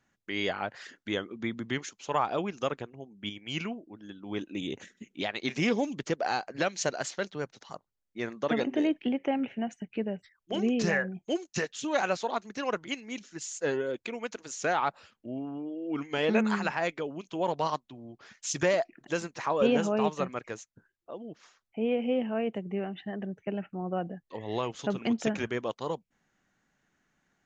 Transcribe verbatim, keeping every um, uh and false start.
بيع... بي... بي... بيمشوا بسرعه قوي لدرجه انهم بيميلوا وال... وال... يعني ايديهم بتبقى لامسه الاسفلت وهي بتتحرك، يعني طب لدرجه انت ان ليه ليه تعمل في نفسك كده؟ ليه ممتع يعني؟ ممتع تسوق على سرعه مئتين وأربعين ميل في الس... آه، كيلو متر في الساعه، و- والميلان احلى امم. حاجه، وانتوا ورا بعض وسباق، لازم تحاول، هي لازم تحافظ على هوايتك المركز. اوف. هي هي هوايتك دي بقى، مش هنقدر نتكلم في الموضوع ده. والله وصوت طب انت. الموتوسيكل بيبقى طرب.